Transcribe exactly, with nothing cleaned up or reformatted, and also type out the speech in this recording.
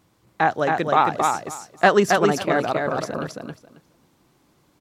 at like at, goodbyes. Like, goodbyes. At least at when least I care, when about, I care about a person. person.